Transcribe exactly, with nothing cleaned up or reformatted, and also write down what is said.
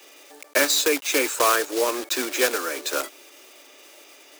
S H A five one two generator.